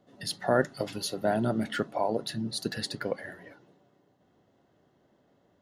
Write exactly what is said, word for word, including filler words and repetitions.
is part of the Savannah Metropolitan Statistical Area.